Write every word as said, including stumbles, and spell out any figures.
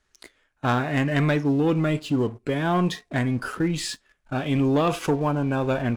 Uh, and, and may the Lord make you abound and increase uh, in love for one another and